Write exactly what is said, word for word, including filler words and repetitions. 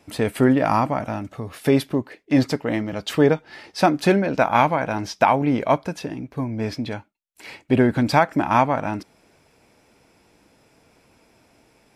til at følge Arbejderen på Facebook, Instagram eller Twitter, samt tilmelde dig Arbejderens daglige opdatering på Messenger. Vil du i kontakt med Arbejderen,